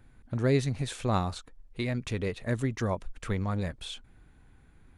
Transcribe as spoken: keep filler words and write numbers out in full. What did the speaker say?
and raising his flask, he emptied it every drop between my lips.